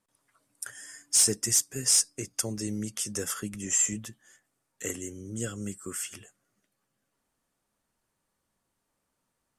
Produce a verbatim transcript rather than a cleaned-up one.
Cette espèce est endémique d'Afrique du Sud, elle est myrmécophile.